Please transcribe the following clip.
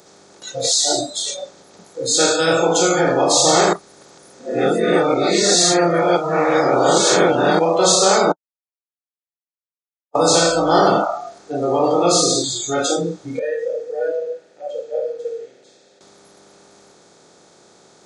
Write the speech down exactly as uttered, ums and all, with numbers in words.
It said therefore to him, what sign? What dost thou? Others ate the manna in the wilderness, as it is written, he gave them bread out of heaven to eat.